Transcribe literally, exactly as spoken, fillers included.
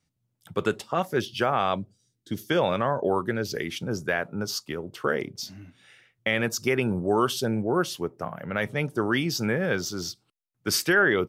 But the toughest job to fill in our organization is that in the skilled trades. Mm. And it's getting worse and worse with time. And I think the reason is, is the stereotype